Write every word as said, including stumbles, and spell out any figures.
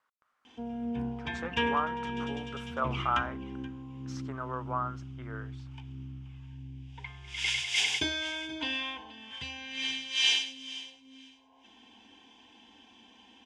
To check one to pull the fell hide, skin over one's ears.